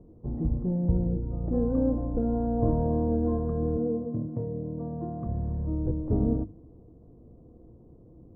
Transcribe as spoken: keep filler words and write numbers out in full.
She said goodbye, but this